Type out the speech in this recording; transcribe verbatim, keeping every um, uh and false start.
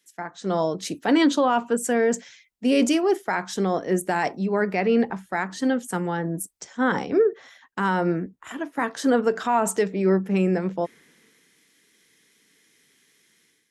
fractional chief financial officers. The idea with fractional is that you are getting a fraction of someone's time um, at a fraction of the cost if you were paying them full.